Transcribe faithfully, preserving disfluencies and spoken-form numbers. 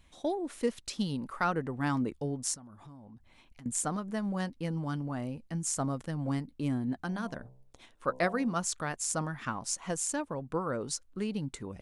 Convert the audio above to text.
whole fifteen crowded around the old summer home, and some of them went in one way and some of them went in another. For every muskrat summer house has several burrows leading to it.